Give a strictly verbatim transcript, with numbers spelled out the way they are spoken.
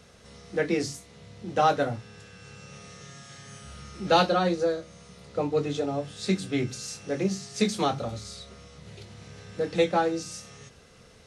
that is Dadra. Dadra is a composition of six beats, that is six matras. The Theka is